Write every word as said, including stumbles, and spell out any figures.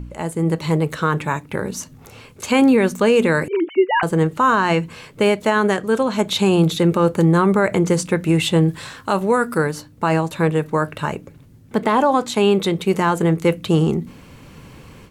as independent contractors. Ten years later, in two thousand five, they had found that little had changed in both the number and distribution of workers by alternative work type. But that all changed in two thousand fifteen.